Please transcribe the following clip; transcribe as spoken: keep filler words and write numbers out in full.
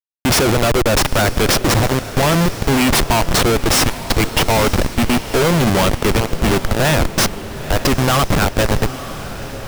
He says another best practice is having one police officer at the scene take charge and be the only one giving clear commands. That did not happen in the